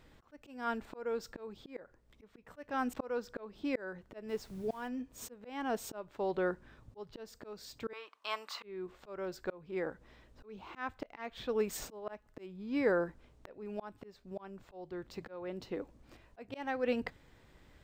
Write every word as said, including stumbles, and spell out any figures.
clicking on Photos Go Here. If we click on Photos Go Here, then this one Savannah subfolder will just go straight into Photos Go Here. So we have to actually select the year that we want this one folder to go into. Again, I would encourage